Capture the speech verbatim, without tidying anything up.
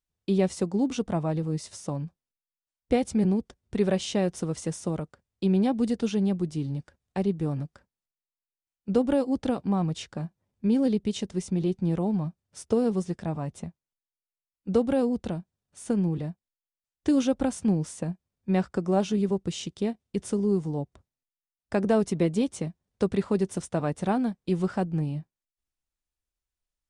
и я все глубже проваливаюсь в сон. Пять минут превращаются во все сорок, и меня будет уже не будильник, а ребенок. «Доброе утро, мамочка», — мило лепечет восьмилетний Рома, стоя возле кровати. «Доброе утро, сынуля. Ты уже проснулся», — мягко глажу его по щеке и целую в лоб. «Когда у тебя дети, то приходится вставать рано и в выходные».